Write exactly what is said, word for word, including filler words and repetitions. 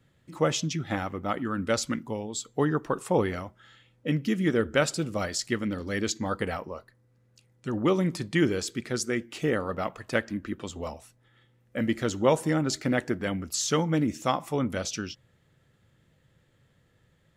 questions you have about your investment goals or your portfolio and give you their best advice given their latest market outlook. They're willing to do this because they care about protecting people's wealth, and because Wealthion has connected them with so many thoughtful investors